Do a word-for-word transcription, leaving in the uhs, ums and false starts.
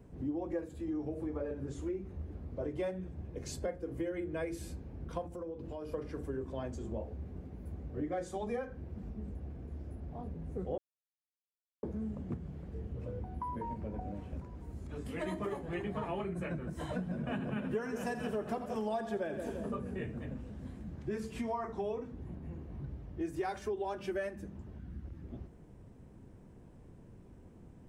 We will get it to you hopefully by the end of this week. But again, expect a very nice, comfortable deposit structure for your clients as well. Are you guys sold yet? Oh. Waiting for the connection. Just waiting for, waiting for our incentives. Your incentives are come to the launch event. Okay. This Q R code is the actual launch event.